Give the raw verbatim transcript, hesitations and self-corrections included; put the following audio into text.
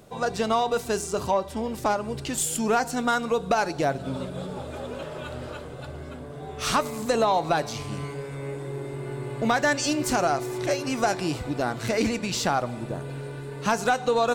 و جناب فزه خاتون فرمود که صورت من رو برگردونید. حولا وجهی. اومدن این طرف، خیلی وقیح بودن، خیلی بی شرم بودن. حضرت دوباره